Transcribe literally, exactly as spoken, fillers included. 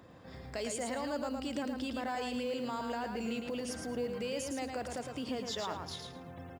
कई शहरों में बम की धमकी भरा ईमेल मामला, दिल्ली पुलिस पूरे देश में कर सकती है जांच।